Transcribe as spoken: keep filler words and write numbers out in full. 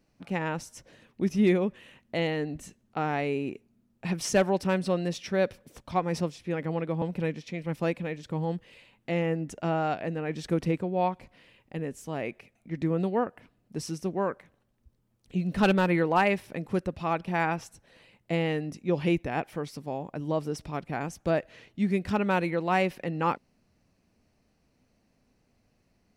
podcasts with you, and I have several times on this trip caught myself just being like, I want to go home. Can I just change my flight? Can I just go home? And uh, and then I just go take a walk, and it's like, you're doing the work. This is the work. You can cut them out of your life and quit the podcast, and you'll hate that, first of all. I love this podcast, but you can cut them out of your life and not